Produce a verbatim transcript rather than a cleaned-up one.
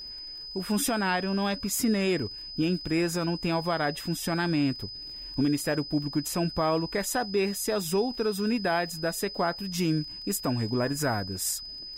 O funcionário não é piscineiro e a empresa não tem alvará de funcionamento. O Ministério Público de São Paulo quer saber se as outras unidades da C quatro D I M estão regularizadas.